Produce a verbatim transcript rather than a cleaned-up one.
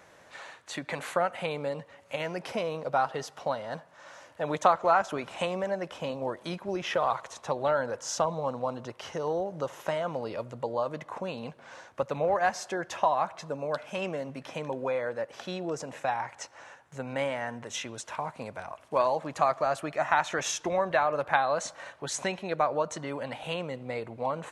to confront Haman and the king about his plan. And we talked last week, Haman and the king were equally shocked to learn that someone wanted to kill the family of the beloved queen. But the more Esther talked, the more Haman became aware that he was in fact the man that she was talking about. Well, we talked last week, Ahasuerus stormed out of the palace, was thinking about what to do, and Haman made one